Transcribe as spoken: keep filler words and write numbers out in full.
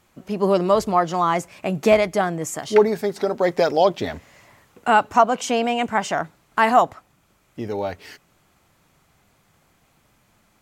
people who are the most marginalized and get it done this session. What do you think is going to break that logjam? Uh, public shaming and pressure. I hope. Either way.